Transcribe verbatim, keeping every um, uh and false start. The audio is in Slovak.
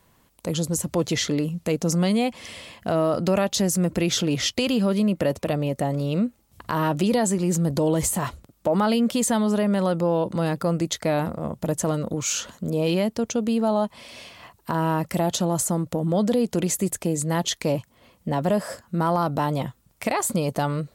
Takže sme sa potešili tejto zmene. Do Rače sme prišli štyri hodiny pred premietaním a vyrazili sme do lesa. Pomalinky samozrejme, lebo moja kondička predsa len už nie je to, čo bývala. A kráčala som po modrej turistickej značke na vrch Malá Baňa. Krásne je tam,